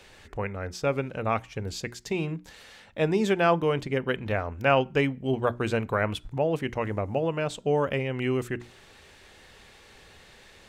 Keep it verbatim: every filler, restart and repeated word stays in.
zero point nine seven, and oxygen is sixteen. And these are now going to get written down. Now, they will represent grams per mole if you're talking about molar mass, or A M U if you're